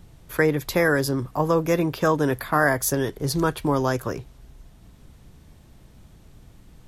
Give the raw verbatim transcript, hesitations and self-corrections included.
afraid of terrorism, although getting killed in a car accident is much more likely.